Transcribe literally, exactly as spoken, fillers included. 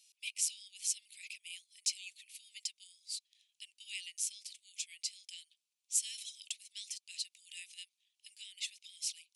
Mix all with some cracker meal until you can form into balls, and boil in salted water until done. Serve hot with melted butter poured over them, and garnish with parsley.